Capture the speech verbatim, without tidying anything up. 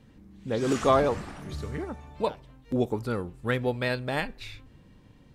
Mega Lucario, you're still here. Well, welcome to the Rainbow Man match.